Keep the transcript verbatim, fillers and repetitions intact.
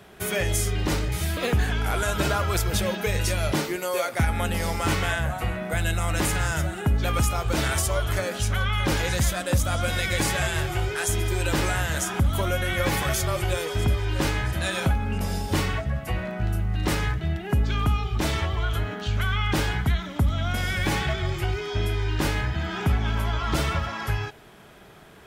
Fence. I learned a lot with my show, bitch. Yeah. You know I got money on my mind, grinding all the time, never stopping, that's okay. Haters try to stop a nigga shine. I see through the blinds, cooler than your first snow day. Yeah.